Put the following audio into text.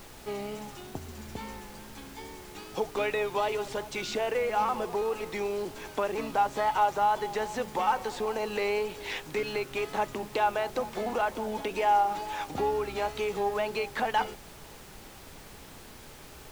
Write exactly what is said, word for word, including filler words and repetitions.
हुकड़े वायु सच्ची शरेआम बोल दूं, परिंदा से आजाद जज्बात सुन ले। दिल के था टूटा मैं तो पूरा टूट गया, गोलियां के होवेंगे खड़ा